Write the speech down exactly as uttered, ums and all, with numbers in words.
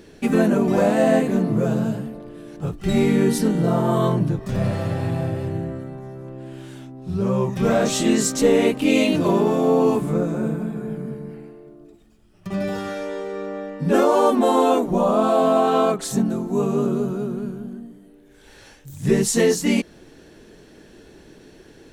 Even a wagon rut appears along the path. Low brush is taking over. No more walks in the woods. This is the